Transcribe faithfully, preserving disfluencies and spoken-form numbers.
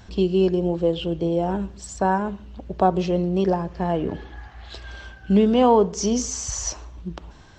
qui est les mauvaises odeurs, ça ou pas besoin ni la caillou. Numéro dix,